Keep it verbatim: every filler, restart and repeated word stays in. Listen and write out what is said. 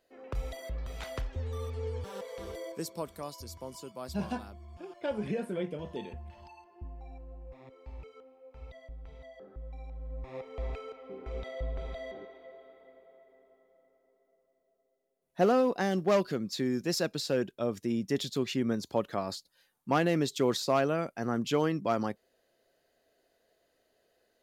This podcast is sponsored by SmartLab. 数増やせばいいと思っている。Hello and welcome to this episode of the Digital Humans podcast. My name is George Seiler and I'm joined by my